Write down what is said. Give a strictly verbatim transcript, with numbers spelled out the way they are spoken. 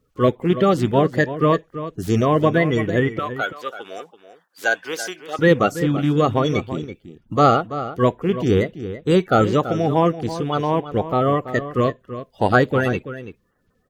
প্ৰকৃত জীৱৰ ক্ষেত্ৰত জিনৰ বাবে নিৰ্ধাৰিত কাৰ্যসমূহ যাদৃচ্ছিকভাৱে বাছি উলিওৱা হয় নেকি বা প্ৰকৃতিয়ে এই কাৰ্যসমূহৰ কিছুমানৰ প্ৰকাৰৰ ক্ষেত্ৰত সহায় কৰে নেকি?